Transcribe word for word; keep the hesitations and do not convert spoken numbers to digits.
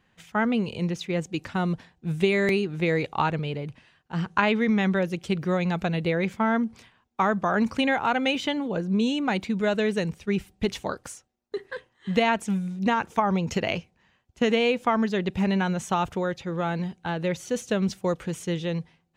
Farming industry has become very, very automated. Uh, I remember as a kid growing up on a dairy farm, our barn cleaner automation was me, my two brothers, and three pitchforks. That's not farming today. Today, farmers are dependent on the software to run uh, their systems for precision